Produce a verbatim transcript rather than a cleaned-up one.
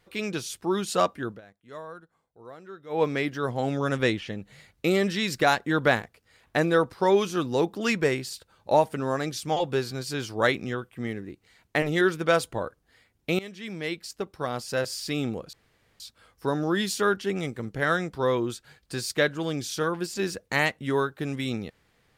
Looking to spruce up your backyard or undergo a major home renovation, Angie's got your back. And their pros are locally based, often running small businesses right in your community. And here's the best part. Angie makes the process seamless. From researching and comparing pros to scheduling services at your convenience.